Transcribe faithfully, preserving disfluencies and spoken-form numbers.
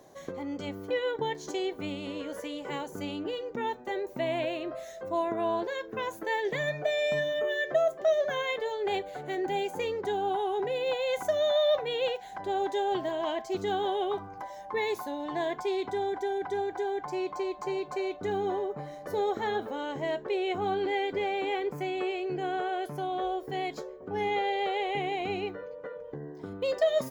And if you watch T V, you'll see how singing brought them fame. For all across the land they are a North Pole idol name. And they sing do, mi, so, mi, do, do, la, ti, do. Re, so, la, ti, do, do, do, do, ti, ti, ti, ti, do. So have a happy holiday and sing the solfege way. Mi, do,